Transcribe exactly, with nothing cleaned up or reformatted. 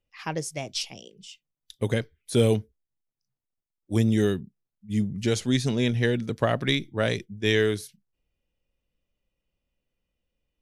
how does that change? Okay. So when you're, you just recently inherited the property, right? There's